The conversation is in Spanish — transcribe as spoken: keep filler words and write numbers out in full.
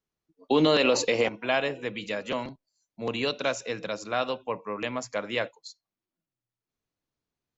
Uno de los ejemplares de Villayón murió tras el traslado por problemas cardíacos.